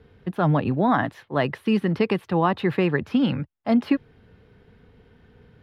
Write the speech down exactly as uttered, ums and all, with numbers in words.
It's on what you want, like season tickets to watch your favorite team, and two